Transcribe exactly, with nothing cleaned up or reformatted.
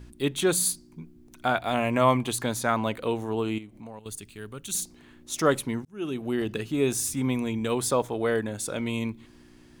it just, I, I know I'm just going to sound like overly moralistic here, but just strikes me really weird that he has seemingly no self-awareness. I mean,